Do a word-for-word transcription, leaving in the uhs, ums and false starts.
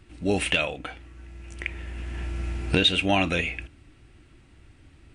Wolf Dog. This is one of the